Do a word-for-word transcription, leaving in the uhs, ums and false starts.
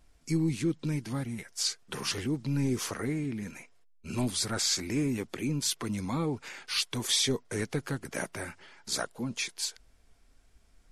и уютный дворец, дружелюбные фрейлины. Но, взрослея, принц понимал, что все это когда-то закончится.